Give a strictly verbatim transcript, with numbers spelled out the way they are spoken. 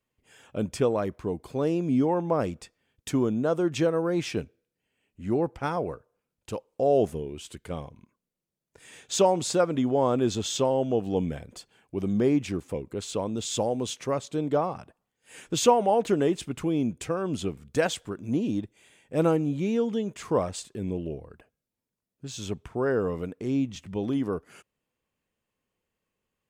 until I proclaim your might to another generation, your power to all those to come. Psalm seventy-one is a psalm of lament, with a major focus on the psalmist's trust in God. The psalm alternates between terms of desperate need and unyielding trust in the Lord. This is a prayer of an aged believer